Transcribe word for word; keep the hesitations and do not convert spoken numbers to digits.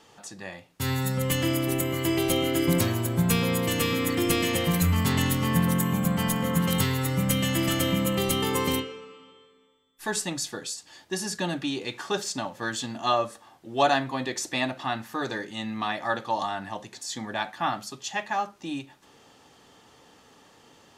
today. First things first, this is going to be a Cliff's Note version of what I'm going to expand upon further in my article on healthy consumer dot com. So check out the